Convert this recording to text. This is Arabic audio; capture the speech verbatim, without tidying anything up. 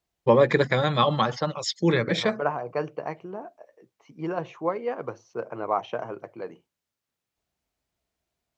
وبقى كده كمان معاهم مع لسان عصفور يا أنا باشا. امبارح أكلت أكلة تقيلة شوية، بس أنا باعشقها الأكلة دي.